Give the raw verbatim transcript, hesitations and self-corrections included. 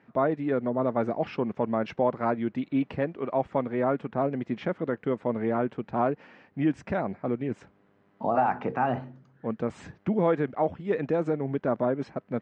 bei, die ihr normalerweise auch schon von meinsportradio punkt de kennt und auch von Real Total, nämlich den Chefredakteur von Real Total, Nils Kern. Hallo Nils. Hola, ¿qué tal? Und dass du heute auch hier in der Sendung mit dabei bist, hat